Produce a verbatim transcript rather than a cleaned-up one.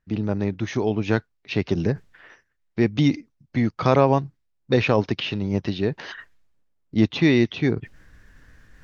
bilmem ne duşu olacak şekilde ve bir büyük karavan beş altı kişinin yeteceği. Yetiyor yetiyor.